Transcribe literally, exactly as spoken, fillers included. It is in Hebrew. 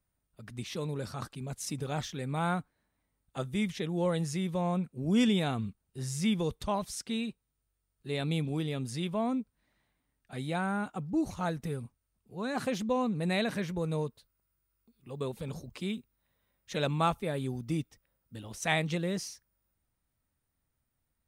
הקדישון לכך כמעט סדרה שלמה. אביו של וורן זיוון, וויליאם זיבוטובסקי, לימים וויליאם זיוון, היה הבוכהלטר, רואה החשבון, מנהל החשבונות, לא באופן חוקי, של המאפיה היהודית בלוס אנג'לס.